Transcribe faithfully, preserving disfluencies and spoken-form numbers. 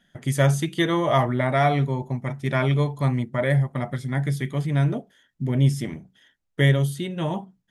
Quizás si quiero hablar algo, compartir algo con mi pareja o con la persona que estoy cocinando, buenísimo. Pero si no,